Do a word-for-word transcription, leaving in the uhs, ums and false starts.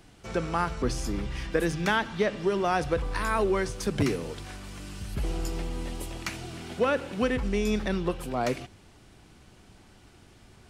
democracy that is not yet realized, but ours to build. What would it mean and look like